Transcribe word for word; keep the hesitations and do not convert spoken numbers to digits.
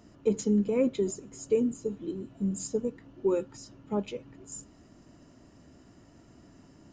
It engages extensively in civic works projects.